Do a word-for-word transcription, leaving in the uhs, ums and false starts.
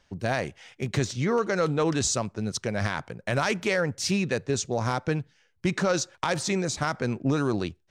day, because you're going to notice something that's going to happen. And I guarantee that this will happen, because I've seen this happen literally